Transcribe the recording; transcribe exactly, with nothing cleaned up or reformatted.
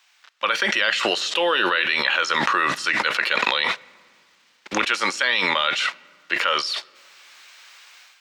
But I think the actual story writing has improved significantly, which isn't saying much, because